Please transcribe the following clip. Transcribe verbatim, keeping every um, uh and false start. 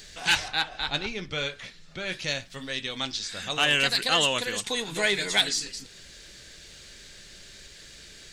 And Ian Burke, Burke from Radio Manchester. Hello, Hi, can, every, can hello I, everyone. Can I just pull you very, very